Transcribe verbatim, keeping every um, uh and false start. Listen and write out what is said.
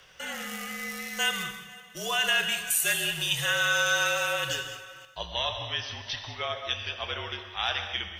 അല്ലാഹുവെ സൂക്ഷിക്കുക എന്ന് അവരോട് ആരെങ്കിലും